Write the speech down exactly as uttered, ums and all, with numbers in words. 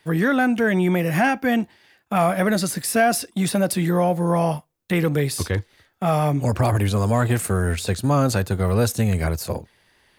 for your lender and you made it happen. Uh, evidence of success, you send that to your overall database. Okay. Um, or properties on the market for six months. I took over listing and got it sold.